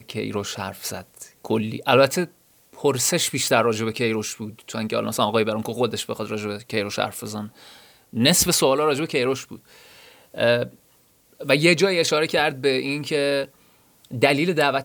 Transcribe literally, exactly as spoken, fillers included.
کیروش حرف زد کلی. البته پرسش بیشتر راجع به کیروش بود، چون که مثلا آقای برانکو خودش بخواد راجع به کیروش حرف بزنه، نصف سوالا راجع به کیروش بود و یه جایی اشاره کرد به این که دلیل دعوت